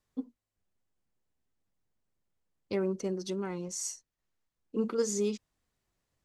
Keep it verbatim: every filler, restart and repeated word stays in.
Eu entendo demais. Inclusive,